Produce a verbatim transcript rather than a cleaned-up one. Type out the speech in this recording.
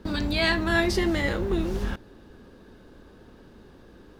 มันแย่มากใช่ไหมมึง